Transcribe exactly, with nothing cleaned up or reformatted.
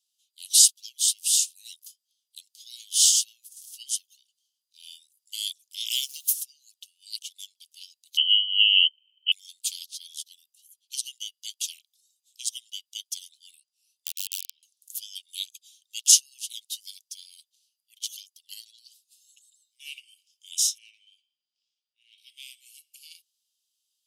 explosive strength and plays so physical. Um, man, I, I look forward to watching him develop. Lamar Jackson is gonna he's gonna be a big cat. He's gonna be a big time winner. Fully matures into that uh, what you call the animal. Animal, yes, animal. Uh, I mean, he, he